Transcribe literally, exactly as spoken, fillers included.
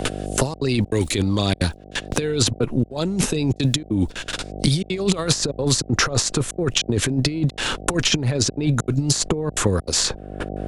Folly, broke in Maya. There is but one thing to do. Yield ourselves and trust to fortune, if indeed fortune has any good in store for us.